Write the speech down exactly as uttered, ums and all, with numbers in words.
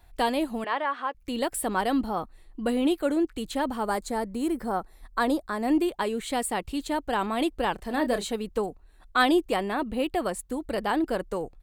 त्याने होणारा हा तिलक समारंभ बहिणीकडून तिच्या भावाच्या दीर्घ आणि आनंदी आयुष्यासाठीच्या प्रामाणिक प्रार्थना दर्शवितो आणि त्यांना भेटवस्तू प्रदान करतो.